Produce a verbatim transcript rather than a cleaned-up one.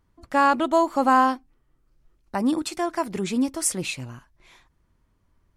Blbouchová. Paní učitelka v družině to slyšela.